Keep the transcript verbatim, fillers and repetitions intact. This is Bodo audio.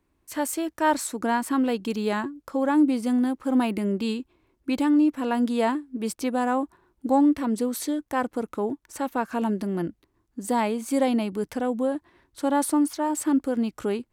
सासे कार सुग्रा सामलायगिरिया खौरां बिजोंनो फोरमायदों दि बिथांनि फालांगिया बिस्तिबाराव गं थामजौसो कारफोरखौ साफा खालामदोंमोन, जाय जिरायनाय बोथोरावबो सरासनस्रा सानफोरनिख्रुइ